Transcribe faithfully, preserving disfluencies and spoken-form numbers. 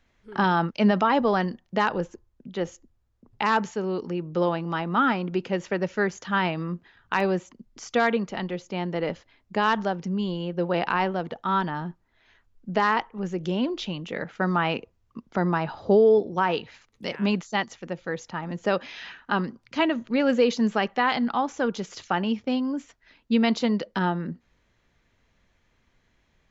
um, in the Bible. And that was just absolutely blowing my mind, because for the first time, I was starting to understand that if God loved me the way I loved Anna, that was a game changer for my for my whole life. It yeah. made sense for the first time. And so um, kind of realizations like that, and also just funny things. You mentioned um,